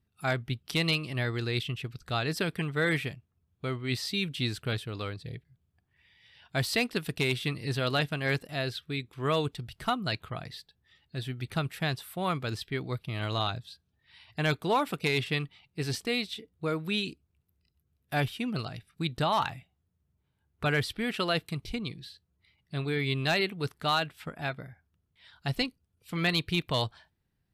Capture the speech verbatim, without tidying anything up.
our beginning in our relationship with God. It's our conversion, where we receive Jesus Christ, our Lord and Savior. Our sanctification is our life on earth as we grow to become like Christ, as we become transformed by the Spirit working in our lives. And our glorification is a stage where we, our human life, we die, but our spiritual life continues, and we are united with God forever. I think for many people,